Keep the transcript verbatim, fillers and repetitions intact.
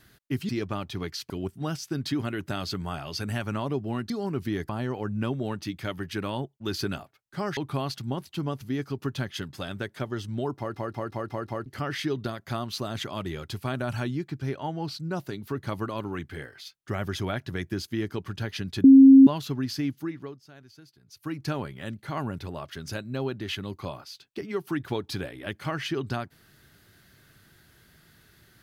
If you're about to expire with less than two hundred thousand miles and have an auto warranty, you own a vehicle fire or no warranty coverage at all, listen up. CarShield cost month-to-month vehicle protection plan that covers more part, part, part, part, part, part. CarShield.com slash audio to find out how you could pay almost nothing for covered auto repairs. Drivers who activate this vehicle protection today will also receive free roadside assistance, free towing, and car rental options at no additional cost. Get your free quote today at CarShield dot com.